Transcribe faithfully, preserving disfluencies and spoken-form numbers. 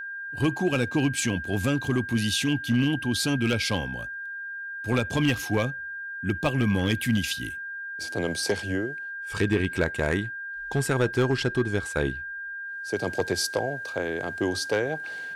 Recours à la corruption pour vaincre l'opposition qui monte au sein de la Chambre. Pour la première fois, le Parlement est unifié. C'est un homme sérieux. Frédéric Lacaille, conservateur au château de Versailles. C'est un protestant, très, un peu austère,